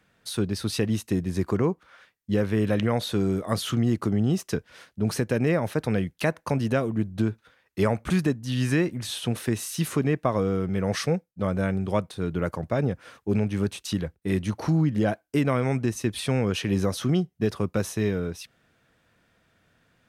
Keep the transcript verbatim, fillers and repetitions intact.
ceux des socialistes et des écolos. Il y avait l'alliance euh, insoumis et communiste. Donc cette année, en fait, on a eu quatre candidats au lieu de deux. Et en plus d'être divisés, ils se sont fait siphonner par euh, Mélenchon, dans la dernière ligne droite de la campagne, au nom du vote utile. Et du coup, il y a énormément de déception chez les insoumis d'être passés... Euh,